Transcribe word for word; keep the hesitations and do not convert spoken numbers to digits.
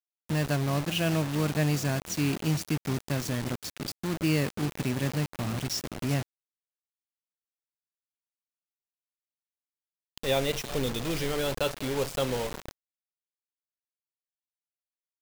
nedavno održanog u organizaciji Instituta za evropske studije u Privrednoj komori Srbije. Ja neću puno da dužim, imam jedan kratki uvod samo